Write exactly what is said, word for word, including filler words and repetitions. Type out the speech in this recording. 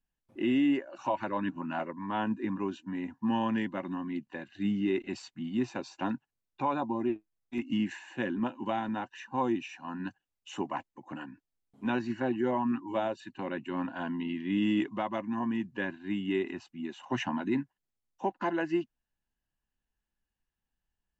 ای خواهران هنرمند، امروز مهمان برنامه دری اس بی اس هستند تا درباره این فیلم و نقش‌هایشان صحبت بکنن. نظیفه جان و ستاره جان امیری به برنامه دری اس بی اس خوش آمدین. خب قبل از این